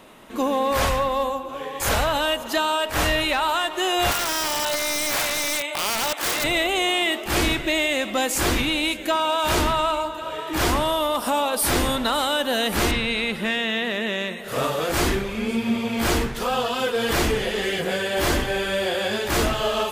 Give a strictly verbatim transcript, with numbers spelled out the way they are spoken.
को सज्जाद याद आए, आपकी बेबसी का नोहा सुना रहे हैं। कासिम उठा रहे हैं।